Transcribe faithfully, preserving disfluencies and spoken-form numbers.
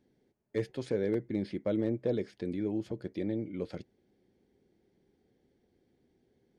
Esto se debe principalmente al extendido uso que tienen los archivos.